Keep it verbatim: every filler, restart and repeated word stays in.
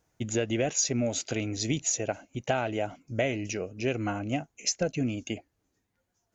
Realizza diverse mostre in Svizzera, Italia, Belgio, Germania e Stati Uniti.